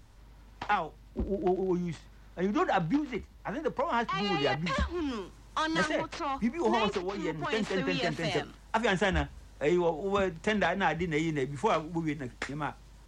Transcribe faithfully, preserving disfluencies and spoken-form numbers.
Ow, use and you don't abuse it. I think the problem has to do with the abuse. On a Bibi House away and ten ten ten ten ten. Afiansana, you were ten that I didn't before I moved in.